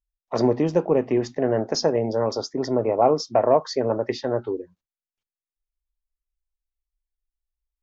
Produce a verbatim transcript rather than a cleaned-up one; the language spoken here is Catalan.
Els motius decoratius tenen antecedents en els estils medievals, barrocs i en la mateixa natura.